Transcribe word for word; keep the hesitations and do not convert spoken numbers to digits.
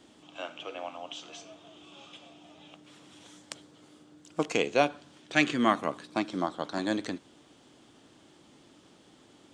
um, to anyone who wants to listen. Okay, that. Thank you, Mark Rock. Thank you, Mark Rock. I'm going to continue.